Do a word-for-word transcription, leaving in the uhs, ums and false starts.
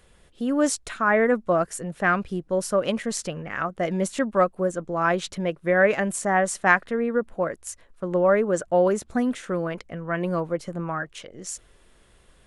He was tired of books and found people so interesting now that Mister Brooke was obliged to make very unsatisfactory reports, for Laurie was always playing truant and running over to the marches.